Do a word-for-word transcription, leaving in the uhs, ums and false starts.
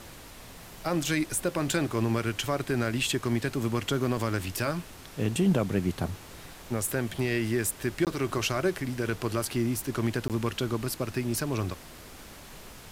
Andrzej Stepanczenko, numer czwarty na liście Komitetu Wyborczego Nowa Lewica. Dzień dobry, witam. Następnie jest Piotr Koszarek, lider podlaskiej listy Komitetu Wyborczego Bezpartyjni Samorządowi.